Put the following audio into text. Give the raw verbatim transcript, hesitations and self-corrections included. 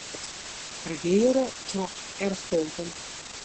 Regearje troch erfpunten.